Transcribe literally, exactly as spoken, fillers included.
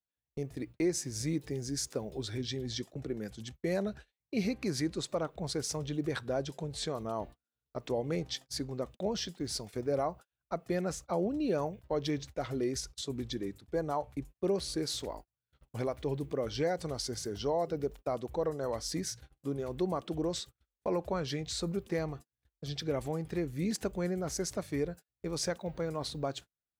Entre esses itens estão os regimes de cumprimento de pena e requisitos para a concessão de liberdade condicional. Atualmente, segundo a Constituição Federal, apenas a União pode editar leis sobre direito penal e processual. O relator do projeto na C C J, deputado Coronel Assis, do União do Mato Grosso, falou com a gente sobre o tema. A gente gravou uma entrevista com ele na sexta-feira e você acompanha o nosso bate-papo